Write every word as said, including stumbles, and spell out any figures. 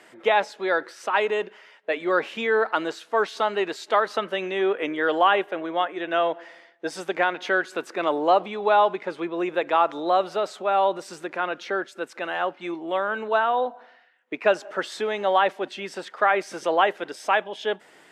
Guests, we are excited that you are here on this first Sunday to start something new in your life, and we want you to know this is the kind of church that's going to love you well because we believe that God loves us well. This is the kind of church that's going to help you learn well because pursuing a life with Jesus Christ is a life of discipleship.